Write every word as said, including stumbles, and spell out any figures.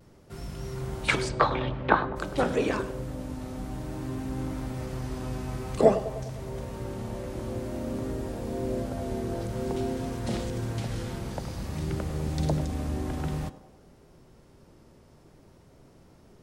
Just call it Doctor Maria. Go on.